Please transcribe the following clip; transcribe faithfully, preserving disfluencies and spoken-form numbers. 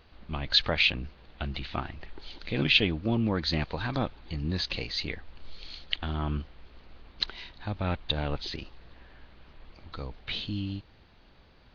my expression undefined. Okay, let me show you one more example. How about in this case here? Um, how about, uh, let's see, we'll go P